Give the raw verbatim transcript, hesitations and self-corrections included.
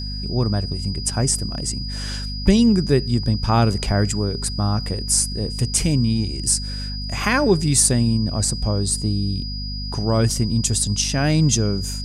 You automatically think it tastes amazing. Being that you've been part of the Carriageworks markets for ten years, how have you seen, I suppose, the growth in interest and change of